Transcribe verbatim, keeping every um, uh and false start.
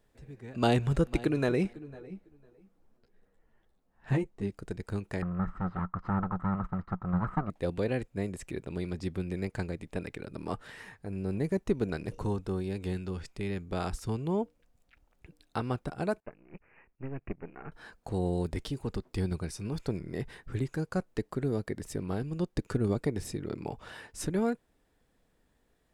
前戻ってくるなれ。はい、ということで今回のメッセージはこちらでございますので、ちょっと長すぎて覚えられてないんですけれども、今自分でね考えていたんだけれども、あのネガティブなね行動や言動をしていれば、そのあまた新たにネガティブなこう出来事っていうのがその人にね降りかかってくるわけですよ。前戻ってくるわけですよ。もうそれは